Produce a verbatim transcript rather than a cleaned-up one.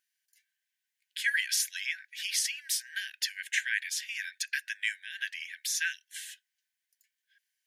Curiously, he seems not to have tried his hand at the numanity himself.